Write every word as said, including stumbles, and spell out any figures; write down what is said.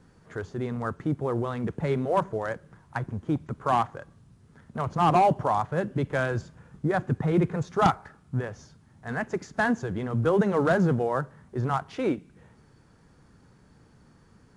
electricity, and where people are willing to pay more for it, I can keep the profit. Now, it's not all profit because you have to pay to construct this, and that's expensive. You know, building a reservoir is not cheap.